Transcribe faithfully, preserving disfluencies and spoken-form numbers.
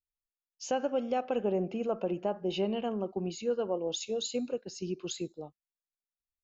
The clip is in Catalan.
S'ha de vetllar per garantir la paritat de gènere en la comissió d'avaluació sempre que sigui possible.